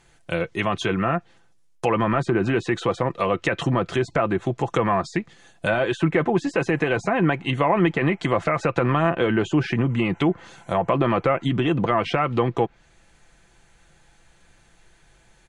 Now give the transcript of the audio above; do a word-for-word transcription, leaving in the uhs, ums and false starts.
euh, éventuellement. Pour le moment, cela dit, le C X soixante aura quatre roues motrices par défaut pour commencer. Euh, sous le capot aussi, c'est assez intéressant. Il va y avoir une mécanique qui va faire certainement euh, le saut chez nous bientôt. Euh, on parle d'un moteur hybride branchable, donc on